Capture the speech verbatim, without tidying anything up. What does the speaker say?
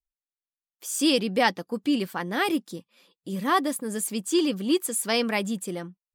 Все ребята купили фонарики и радостно засветили в лица своим родителям.